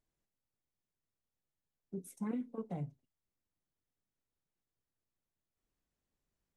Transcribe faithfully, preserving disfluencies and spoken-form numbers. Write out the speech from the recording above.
It's time for bed.